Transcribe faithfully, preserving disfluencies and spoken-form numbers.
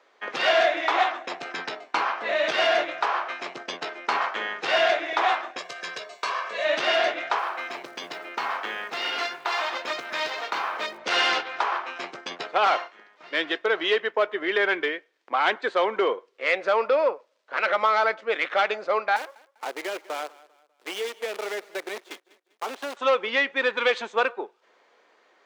Sir నేను చెప్పిన VIP party వీళ్ళేనండి. మంచి సౌండ్. ఏం సౌండ్? కనక మహాలక్ష్మి రికార్డింగ్ సౌండా? అది కాదు సార్, విఐపి రిజర్వేషన్ దగ్గర నుంచి ఫంక్షన్స్ లో విఐపి రిజర్వేషన్స్ వరకు